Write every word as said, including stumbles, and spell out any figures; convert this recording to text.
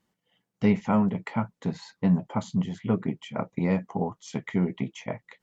They found a cactus in the passenger's luggage at the airport security check.